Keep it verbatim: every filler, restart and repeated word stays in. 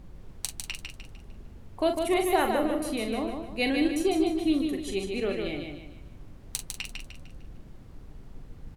Koth chwe saa aboro otieno, geno nitie ni kiny to chieng' biro rieny.